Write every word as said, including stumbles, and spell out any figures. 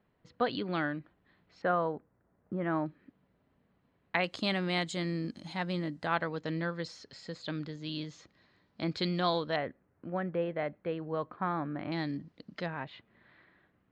but you learn. So, you know, I can't imagine having a daughter with a nervous system disease and to know that one day that day will come. And gosh,